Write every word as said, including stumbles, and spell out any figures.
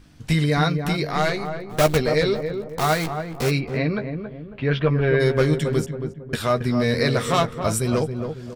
טיליאן, T-I-L-L-I-A-N, כי יש גם ביוטיוב אחד עם L אחת, אז זה לא.